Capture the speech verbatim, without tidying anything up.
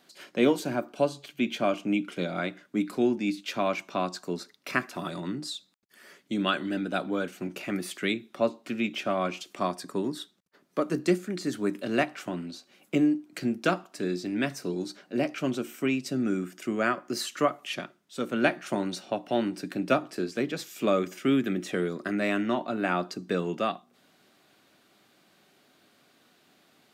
They also have positively charged nuclei. We call these charged particles cations. You might remember that word from chemistry, positively charged particles. But the difference is with electrons. In conductors, in metals, electrons are free to move throughout the structure. So if electrons hop on to conductors, they just flow through the material and they are not allowed to build up.